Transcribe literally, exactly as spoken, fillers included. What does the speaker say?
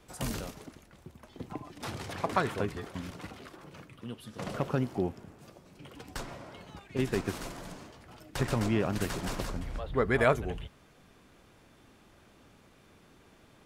상자. 팝판 있어 이제. 응. 돈이 없으니까. 팝판 있고. 에이사 있겠어. 책상 위에 앉아 있거든 팝판이. 뭐야 왜 내가 주고?